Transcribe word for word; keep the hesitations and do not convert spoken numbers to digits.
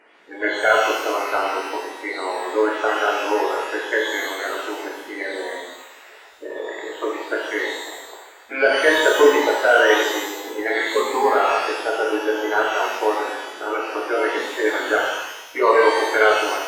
Il mercato stava andando un pochettino dove sta andando ora, perché non era più un mestiere eh, soddisfacente. La scelta poi di passare in agricoltura è stata determinata un po' da una situazione che c'era già. Io avevo cooperato una